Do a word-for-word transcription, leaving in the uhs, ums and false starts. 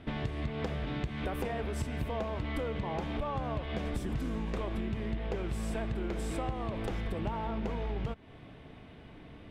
Ta fièvre si forte m'emporte, surtout quand tu es de cette sorte, ton amour me